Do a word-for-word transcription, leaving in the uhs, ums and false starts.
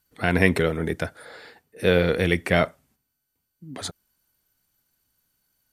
mä en henkilöinyt niitä, öö, eli